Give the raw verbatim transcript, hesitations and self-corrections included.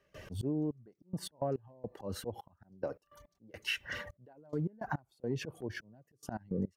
زور به این سوالها پاسخ خواهم داد. یک، دلایل افزایش خشونت صهیونیستی